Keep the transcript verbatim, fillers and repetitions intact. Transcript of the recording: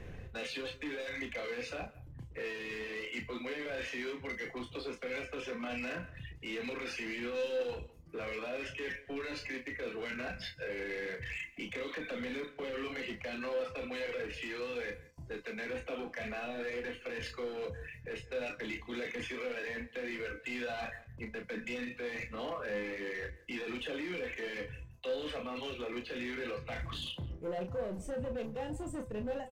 nació esta idea en mi cabeza. Eh, y pues muy agradecido porque justo se estrena esta semana y hemos recibido, la verdad es que puras críticas buenas, eh, y creo que también el pueblo mexicano va a estar muy agradecido de, de tener esta bocanada de aire fresco, esta película que es irreverente, divertida, independiente, ¿no? Eh, y de lucha libre, que todos amamos la lucha libre y los tacos. El Halcón Sed de Venganza se estrenó la